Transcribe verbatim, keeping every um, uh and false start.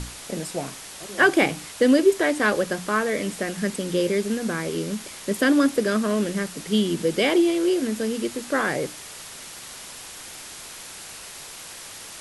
in the swamp. Okay, the movie starts out with a father and son hunting gators in the bayou. The son wants to go home and has to pee, but daddy ain't leaving until he gets his prize.